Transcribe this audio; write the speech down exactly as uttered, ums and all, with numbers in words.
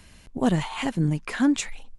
What a heavenly country!